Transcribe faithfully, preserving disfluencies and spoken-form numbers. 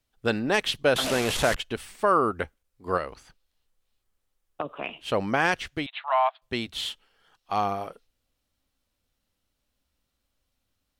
The next best thing is tax-deferred growth. Okay. So match beats Roth beats uh,